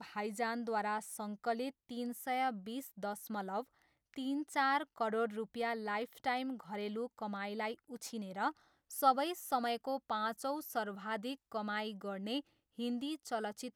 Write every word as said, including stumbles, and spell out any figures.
भाइजानद्वारा सङ्कलित तिन सय बिस दशमलव तिन चार करोड रुपियाँ लाइफटाइम घरेलु कमाइलाई उछिनेर सबै समयको पाँचौँ सर्वाधिक कमाइ गर्ने हिन्दी चलचित्र